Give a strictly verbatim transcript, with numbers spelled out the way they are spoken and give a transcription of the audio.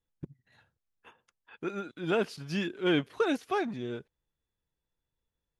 Euh, Là, tu te dis, ouais, pourquoi l'Espagne?